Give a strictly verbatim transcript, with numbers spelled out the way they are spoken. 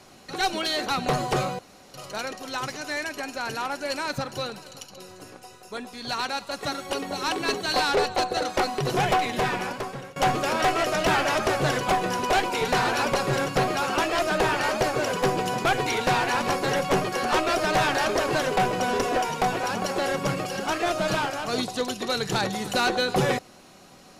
त्यामुळे हा म्हणतो, कारण तू लाडकाच आहे ना त्यांचा, लाडाचा आहे ना सरपंच. पण ती लाडाचा सरपंच, अन्नाचा लाडाचा सरपंच, बंटी लाडाचा लाडाचा सरपंच, बंटी लाडाचा सरपंच, अन्नाचा लाडाचा सरपंच, बंटी लाडाचा सरपंच, अन्नाचा लाडाचा सरपंच, लाडाचा सरपंच, अन्नाचा लाडा. भविष्य उज्ज्वल खाली साध